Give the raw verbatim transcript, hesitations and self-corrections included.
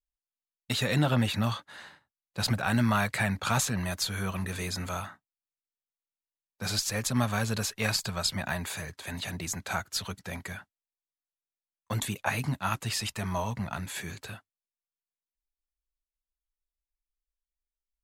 Ich erinnere mich noch, dass mit einem Mal kein Prasseln mehr zu hören gewesen war. Das ist seltsamerweise das Erste, was mir einfällt, wenn ich an diesen Tag zurückdenke. Und wie eigenartig sich der Morgen anfühlte.